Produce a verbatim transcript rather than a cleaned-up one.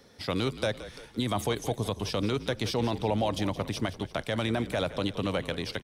nőttek, nyilván fokozatosan nőttek, és onnantól a marginokat is meg tudták emelni, nem kellett annyit a növekedésre